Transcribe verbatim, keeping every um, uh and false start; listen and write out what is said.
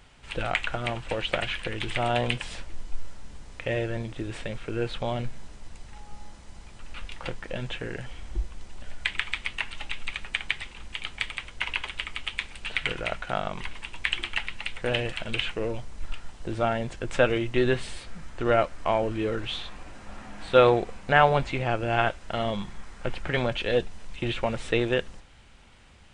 dot com forward slash Gray Designs. Okay, then you do the same for this one. Click enter. Twitter dot com Gray underscore designs, et cetera. You do this throughout all of yours. So now once you have that, um, that's pretty much it. You just want to save it.